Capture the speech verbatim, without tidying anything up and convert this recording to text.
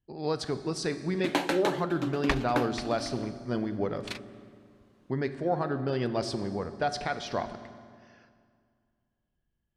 let's go, let's say we make four hundred million dollars less than we, than we would have. We make four hundred million dollars less than we would have. That's catastrophic.